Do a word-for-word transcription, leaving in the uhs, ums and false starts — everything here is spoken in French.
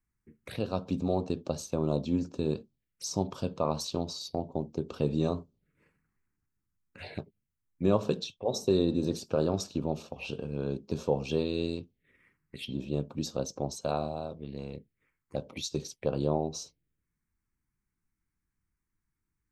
Très rapidement, t'es passé en adulte, euh, sans préparation, sans qu'on te prévient. Mais en fait, je pense que c'est des expériences qui vont forger, euh, te forger, et tu deviens plus responsable, et t'as plus d'expérience.